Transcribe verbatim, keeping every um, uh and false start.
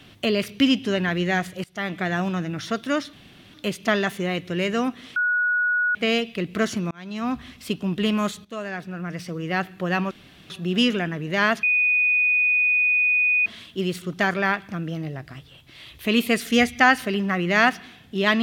El espíritu de Navidad está en cada uno de nosotros, está en la ciudad de Toledo. Que el próximo año, si cumplimos todas las normas de seguridad, podamos vivir la Navidad y disfrutarla también en la calle. Felices fiestas, feliz Navidad y ánimo.